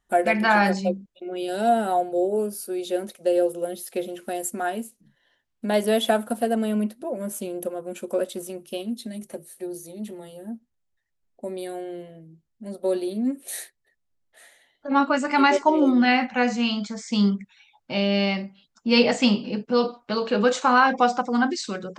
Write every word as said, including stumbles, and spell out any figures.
Cardápio de café Verdade. da manhã, almoço e janta, que daí é os lanches que a gente conhece mais. Mas eu achava o café da manhã muito bom, assim, tomava um chocolatezinho quente, né, que tava friozinho de manhã, comia um- uns bolinhos. É uma coisa que é mais comum, E né, pra gente, assim. É, E aí, assim, eu- pelo, pelo que eu vou te falar, eu posso estar falando absurdo,